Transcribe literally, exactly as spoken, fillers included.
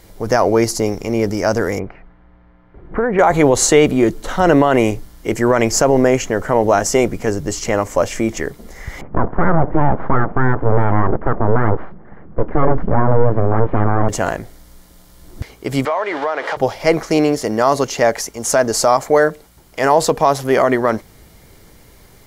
without wasting any of the other ink. Printer Jockey will save you a ton of money if you're running sublimation or Chromoblast ink because of this channel flush feature. The product won't flap off in a matter of a couple months because you're only using one channel at a time. If you've already run a couple head cleanings and nozzle checks inside the software, and also possibly already run